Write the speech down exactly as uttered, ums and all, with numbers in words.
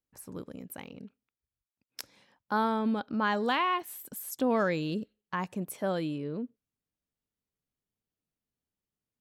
absolutely insane. Um, my last story I can tell you